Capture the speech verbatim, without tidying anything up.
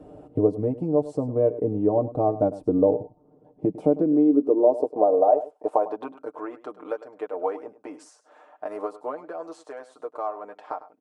He was making off somewhere in yon car that's below. He threatened me with the loss of my life if I didn't agree to let him get away in peace. And he was going down the stairs to the car when it happened.